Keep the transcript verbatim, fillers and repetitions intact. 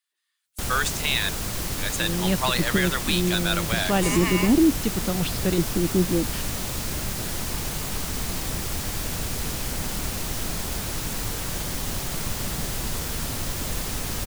firsthand. Like I said, oh, probably every other week I'm at a W E C. Благодарности, потому что, скорее всего, это сделать.